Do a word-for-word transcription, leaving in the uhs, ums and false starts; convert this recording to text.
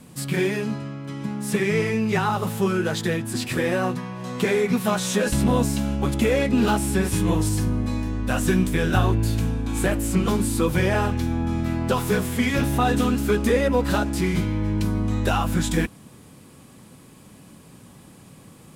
Kind, zehn Jahre Fulda stellt sich quer gegen Faschismus und gegen Rassismus. Da sind wir laut, setzen uns zur Wehr, doch für Vielfalt und für Demokratie, dafür steht